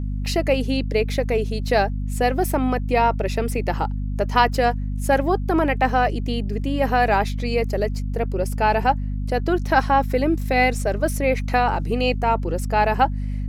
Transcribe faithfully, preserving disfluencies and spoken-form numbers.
प्रेक्षकैः प्रेक्षकैः च सर्वसम्मत्या प्रशंसितः, तथा च सर्वोत्तमनटः इति द्वितीयः राष्ट्रिय चलच्चित्र पुरस्कारः, चतुर्थः फिल्म् फेर् सर्वश्रेष्ठ अभिनेता पुरस्कारः,